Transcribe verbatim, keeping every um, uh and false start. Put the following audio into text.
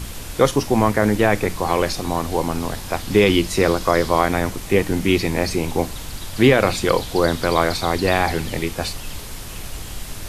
Joskus kun mä oon käynyt jääkiekkohallissa, mä oon huomannut, että D J:t siellä kaivaa aina jonkun tietyn biisin esiin, kun vierasjoukkueen pelaaja saa jäähyn, eli tässä